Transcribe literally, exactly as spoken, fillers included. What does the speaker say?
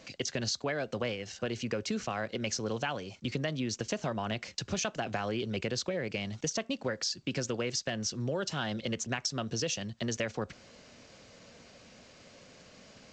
it's going to square out the wave, but if you go too far, it makes a little valley. You can then use the fifth harmonic to push up that valley and make it a square again. This technique works because the wave spends more time in its maximum position and is therefore